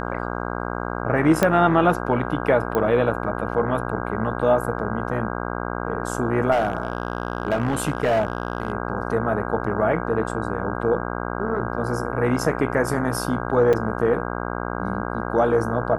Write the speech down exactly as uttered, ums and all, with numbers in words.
Revisa nada más las políticas por ahí de las plataformas, porque no todas te permiten eh, subir la, la música eh, por tema de copyright, derechos de autor. Entonces revisa qué canciones sí puedes meter y, y cuáles no, para